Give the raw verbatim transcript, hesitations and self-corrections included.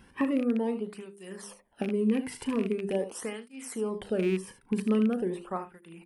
Having reminded you of this, I may next tell you that Sandy Seal Place was my mother's property.